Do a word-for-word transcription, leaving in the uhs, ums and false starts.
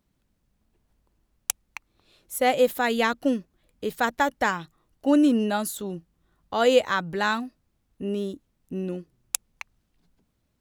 Se efayakun efatata kuninasu oye ablan ni nu.